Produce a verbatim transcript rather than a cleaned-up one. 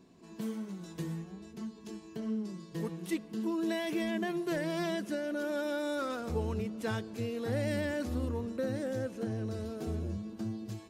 உச்சிக்குள்ள கிடந்த சனா போனி சாக்கில சுருண்ட சனா